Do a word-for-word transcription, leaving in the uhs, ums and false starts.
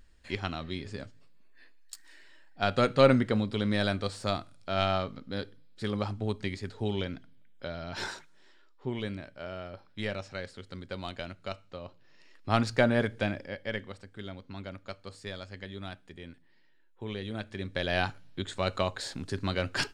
ihanaa biisiä. Ää, to, toinen, mikä mun tuli mieleen tuossa, silloin vähän puhuttiinkin siitä Hullin, ää, Hullin ää, vierasreissuista, mitä mä oon käynyt kattoo. Mä oon nyt käynyt erittäin erikoista kyllä, mutta mä oon käynyt kattoo siellä sekä Unitedin, Hullin ja Unitedin pelejä, yksi vai kaksi, mutta sitten mä oon käynyt